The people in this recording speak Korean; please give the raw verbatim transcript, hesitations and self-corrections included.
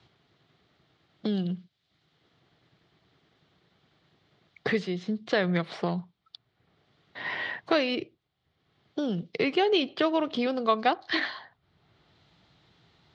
음. 그지. 진짜 의미 없어. 그 이 음 의견이 이쪽으로 기우는 건가?